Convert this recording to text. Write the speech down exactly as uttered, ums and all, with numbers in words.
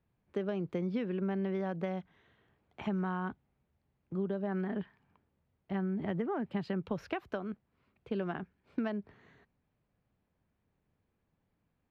det var inte en jul, men vi hade hemma goda vänner. En, ja, det var kanske en påskafton till och med. Men